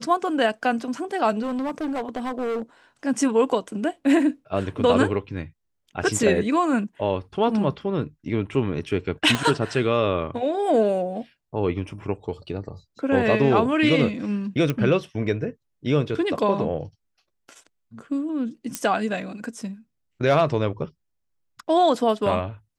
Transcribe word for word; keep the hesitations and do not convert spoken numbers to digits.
토마토인데 약간 좀 상태가 안 좋은 토마토인가 보다 하고 그냥 집에 먹을 것 같은데? 아 근데 그건 나도 너는? 그렇긴 해. 아 진짜 그치? 애, 이거는 어 어. 토마토마토는 이건 좀 애초에 그 비주얼 자체가 오, 어 이건 좀 부러울 것 같긴 하다. 어 그래. 나도 이거는 아무리 음, 이건 좀 음. 밸런스 붕괴인데 이건 진짜 딱 봐도 그니까 어. 그 진짜 아니다 이거는 그치? 내가 하나 더 내볼까? 어, 좋아 좋아. 자